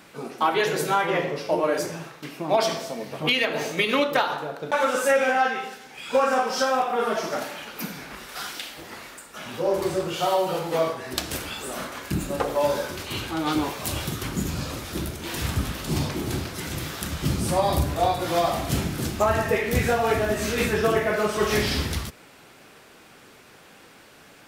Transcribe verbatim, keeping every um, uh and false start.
A vježbe snage obavezno. Može? Idemo, minuta. Kako za sebe radi? Ko zabušava, prozvaću ga. Dobro zabušavam da budu ovako. Ajmo, ajmo. Sam, tako dva. Pazite klizavo i da ne slizneš dole kad doskočiš.